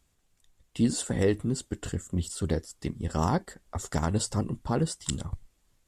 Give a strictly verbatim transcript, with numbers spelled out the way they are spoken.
Dieses Verhältnis betrifft nicht zuletzt den Irak, Afghanistan und Palästina.